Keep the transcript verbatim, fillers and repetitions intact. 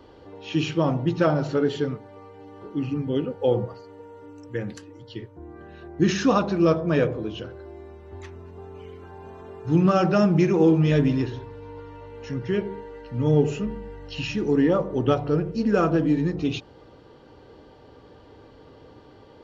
şişman bir tane sarışın uzun boylu olmaz. Bence iki. Ve şu hatırlatma yapılacak. Bunlardan biri olmayabilir. Çünkü ne olsun? Kişi oraya odaklanıp illa da birini teşkil